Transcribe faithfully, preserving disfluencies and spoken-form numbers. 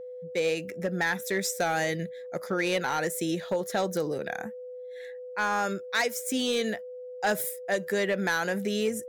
big, The Master's Son, A Korean Odyssey, Hotel de Luna. Um, I've seen a, f- a good amount of these,